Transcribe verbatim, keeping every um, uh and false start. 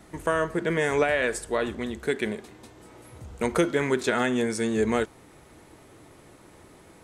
Firm, put them in last while you, when you're cooking it. Don't cook them with your onions and your mushrooms.